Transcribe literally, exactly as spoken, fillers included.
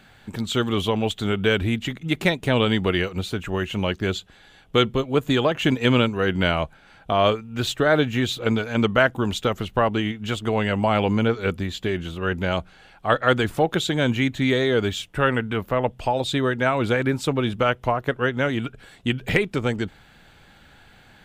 Conservatives almost in a dead heat. You, you can't count anybody out in a situation like this. But but with the election imminent right now, uh, the strategies and the, and the backroom stuff is probably just going a mile a minute at these stages right now. Are are they focusing on G T A? Are they trying to develop policy right now? Is that in somebody's back pocket right now? You'd, you'd hate to think that